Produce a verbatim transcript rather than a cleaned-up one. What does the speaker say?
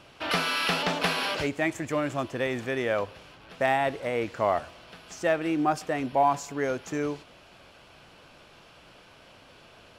Hey, thanks for joining us on today's video. Bad A car. seventy Mustang Boss three oh two.